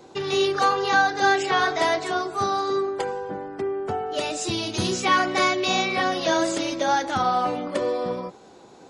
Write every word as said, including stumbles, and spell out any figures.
一共有多少的祝福？也许地上难免仍有许多痛苦。